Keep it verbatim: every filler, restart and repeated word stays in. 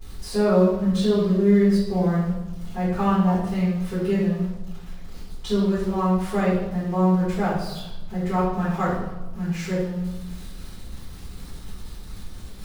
So, until delirious born, I con that thing forgiven, till with long fright and longer trust, I drop my heart unshriven.